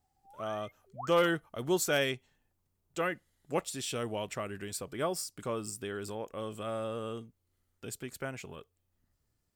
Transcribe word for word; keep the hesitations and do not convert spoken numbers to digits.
Uh, though, I will say, don't watch this show while trying to do something else, because there is a lot of, uh, they speak Spanish a lot.